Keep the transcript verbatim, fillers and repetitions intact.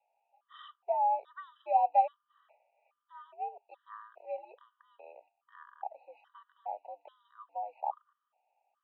that we are very even if really is uh, his I don't think voice out